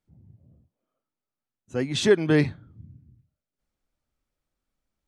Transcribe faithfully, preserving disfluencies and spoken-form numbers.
Say, you shouldn't be.